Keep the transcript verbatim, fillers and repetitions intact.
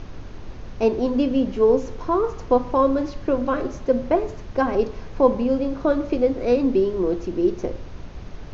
An individual's past performance provides the best guide for building confidence and being motivated.